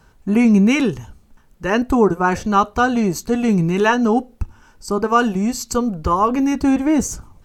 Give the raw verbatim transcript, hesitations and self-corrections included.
Lyngnild. Den tolvværsnatta lyste Lyngnild en opp, så det var lyst som dagen i turvis.